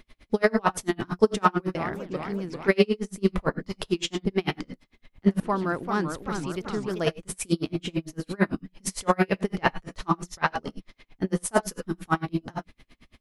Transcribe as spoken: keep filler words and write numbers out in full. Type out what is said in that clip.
Lawyer Watson and Uncle John were there, looking as grave as the important occasion demanded, and the former at once proceeded to relate the scene in James's room, his story of the death of Thomas Bradley, and the subsequent finding of